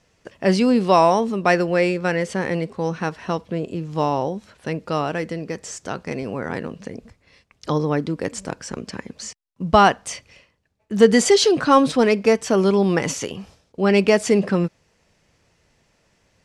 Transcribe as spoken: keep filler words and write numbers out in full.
As you evolve, and by the way, Vanessa and Nicole have helped me evolve. Thank God I didn't get stuck anywhere, I don't think. Although I do get stuck sometimes. But the decision comes when it gets a little messy, when it gets inconvenient.